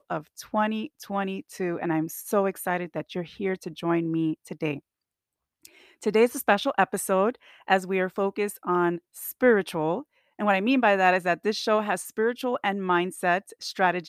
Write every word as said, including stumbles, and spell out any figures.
of twenty twenty-two, and I'm so excited that you're here to join me today. Today's a special episode as we are focused on spiritual. And what I mean by that is that this show has spiritual and mindset strategy